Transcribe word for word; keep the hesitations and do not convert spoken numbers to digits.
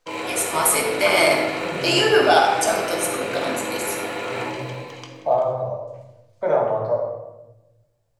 済ませて、で夜はちゃんと作る感じです。あ、普段は